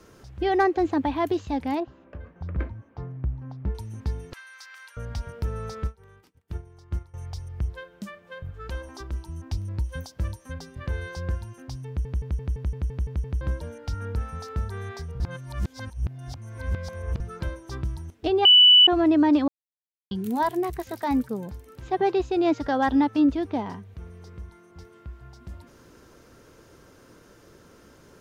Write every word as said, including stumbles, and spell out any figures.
Yuk nonton sampai habis ya guys. Ini mani-mani warna kesukaanku. Siapa di sini yang suka warna pink juga?